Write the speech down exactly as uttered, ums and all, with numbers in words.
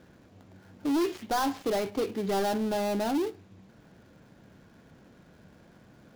Which bus should I take to Jalan Mayaanam?